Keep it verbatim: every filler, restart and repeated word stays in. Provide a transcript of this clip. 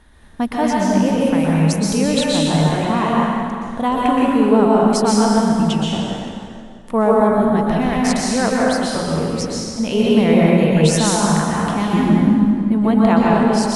My cousin, the gate framer, is the dearest friend I ever had, but after we grew up, we saw nothing of each other. For I rode with my parents to Europe for several years, and Ada married our neighbor's son, Cameron, and went out west.